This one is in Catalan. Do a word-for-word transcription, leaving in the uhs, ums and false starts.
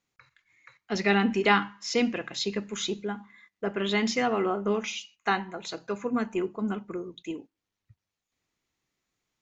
Es garantirà, sempre que siga possible, la presència d'avaluadors tant del sector formatiu com del productiu.